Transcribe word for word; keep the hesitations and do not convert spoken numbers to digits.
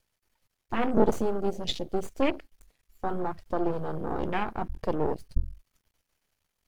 Dann wurde sie in dieser Statistik von Magdalena Neuner abgelöst.